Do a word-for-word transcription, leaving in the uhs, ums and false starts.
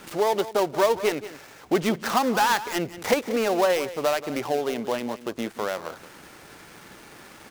This world is so broken. Would you come back and take me away so that I can be holy and blameless with you forever?